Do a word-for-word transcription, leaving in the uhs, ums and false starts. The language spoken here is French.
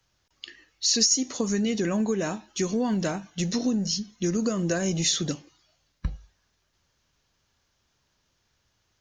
Ceux-ci provenaient de l'Angola, du Rwanda, du Burundi, de l'Ouganda et du Soudan.